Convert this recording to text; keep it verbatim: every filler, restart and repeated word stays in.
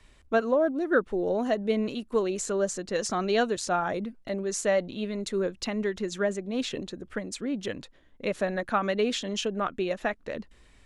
But Lord Liverpool had been equally solicitous on the other side, and was said even to have tendered his resignation to the Prince Regent, if an accommodation should not be effected.